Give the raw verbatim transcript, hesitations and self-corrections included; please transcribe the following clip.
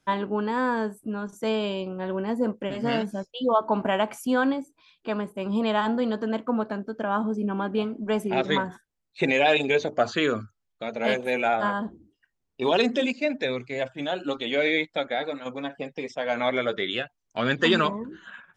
algunas, no sé, en algunas Ujú. empresas así, o a comprar acciones que me estén generando y no tener como tanto trabajo, sino más bien Ah, recibir sí. más. Generar ingresos pasivos a través de la... Exacto. Igual inteligente, porque al final lo que yo he visto acá con alguna gente que se ha ganado la lotería, obviamente yo no, Ajá.